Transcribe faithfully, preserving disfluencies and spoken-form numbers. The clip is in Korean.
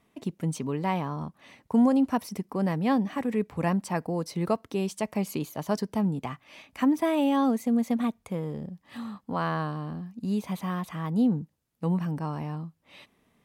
기쁜지 몰라요. 굿모닝 팝스 듣고 나면 하루를 보람차고 즐겁게 시작할 수 있어서 좋답니다. 감사해요. 웃음 웃음 하트. 와, 이사사사님 너무 반가워요.